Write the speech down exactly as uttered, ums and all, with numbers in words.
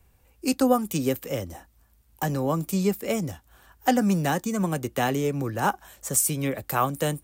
Ito ang T F N. Ano ang T F N? Alamin natin ang mga detalye mula sa Senior Accountant